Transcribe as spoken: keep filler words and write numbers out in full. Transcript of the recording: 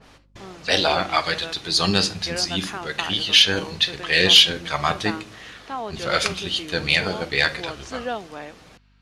Weller arbeitete besonders intensiv über griechische und hebräische Grammatik und veröffentlichte mehrere Werke darüber.